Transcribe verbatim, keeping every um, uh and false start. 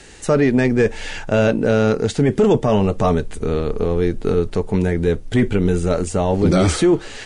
Stvari negde, što mi je prvo palo na pamet tokom negde pripreme za, za ovu emisiju,